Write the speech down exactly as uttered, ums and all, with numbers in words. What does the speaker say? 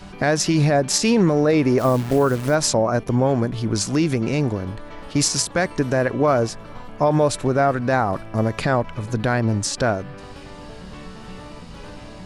As he had seen Milady on board a vessel at the moment he was leaving England, he suspected that it was, almost without a doubt, on account of the diamond stud.